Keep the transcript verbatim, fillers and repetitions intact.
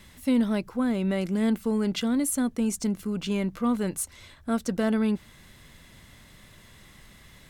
Typhoon Haikui made landfall in China's southeastern Fujian province after battering